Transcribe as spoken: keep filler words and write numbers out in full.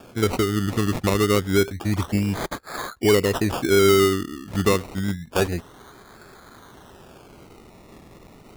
dass der Mütter des Mannes da die letzten gute Fuß oder dass ich, äh, gesagt, weiß nicht.